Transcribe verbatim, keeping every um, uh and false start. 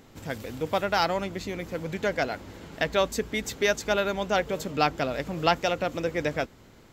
থাকবে। দোপাট্টাটা আরও অনেক বেশি ইউনিক থাকবে, দুইটা কালার, একটা হচ্ছে পিচ পেঁয়াজ কালারের মধ্যে, আরেকটা হচ্ছে ব্ল্যাক কালার। এখন ব্ল্যাক কালারটা আপনাদেরকে দেখা